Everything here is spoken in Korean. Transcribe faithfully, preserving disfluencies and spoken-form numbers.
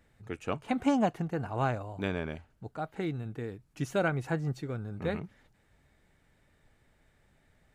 그렇죠. 캠페인 같은 데 나와요. 네네네. 뭐 카페에 있는데 뒷사람이 사진 찍었는데 음흠.